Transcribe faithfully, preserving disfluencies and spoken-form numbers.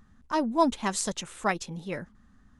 I won't have such a fright in here.